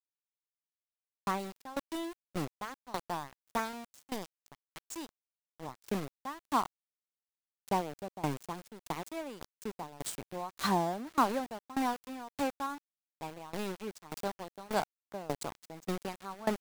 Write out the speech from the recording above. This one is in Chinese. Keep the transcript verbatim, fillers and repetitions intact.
欢迎收听米家口的香气杂记，我是米家口。在我这本香气杂记里，记载了许多很好用的芳疗精油配方，来疗愈日常生活中的各种身心健康问